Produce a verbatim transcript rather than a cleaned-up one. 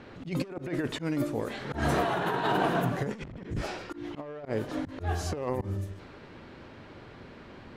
you get a bigger tuning fork. Okay. All right. So